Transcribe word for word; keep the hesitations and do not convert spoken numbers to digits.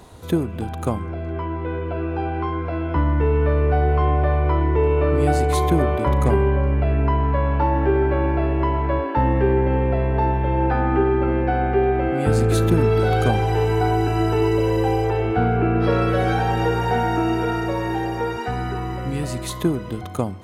tune dot com musicstool dot com musicstool dot com musicstool dot com